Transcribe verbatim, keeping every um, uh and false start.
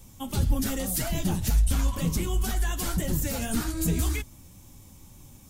Não faz por merecer, que o pretinho faz acontecer. Sei o que